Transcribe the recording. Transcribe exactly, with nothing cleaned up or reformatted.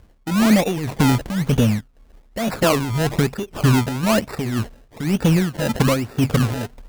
You may not always be as confident. That's why you have to equip you with the right tools so you can reach out to those who can help.